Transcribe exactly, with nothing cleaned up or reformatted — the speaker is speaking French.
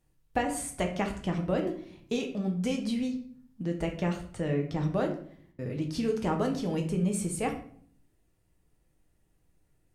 passe ta carte carbone et on déduit de ta carte carbone euh, les kilos de carbone qui ont été nécessaires